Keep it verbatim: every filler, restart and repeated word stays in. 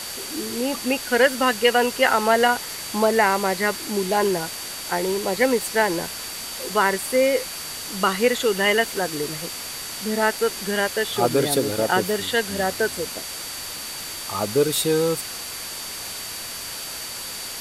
मी मी खरंच भाग्यवान की आम्हाला मला माझ्या मुलांना आणि माझ्या मिस्टरांना वारसे बाहेर शोधायलाच लागले नाही. घरातच घरातच आदर्श घरात आदर्श घरातच होता. आदर्श